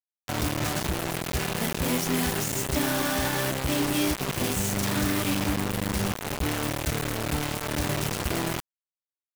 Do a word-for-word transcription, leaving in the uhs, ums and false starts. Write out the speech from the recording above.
There's no stopping it this time.